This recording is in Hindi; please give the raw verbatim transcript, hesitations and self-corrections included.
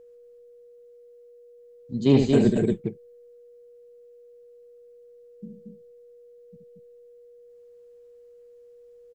जी सर।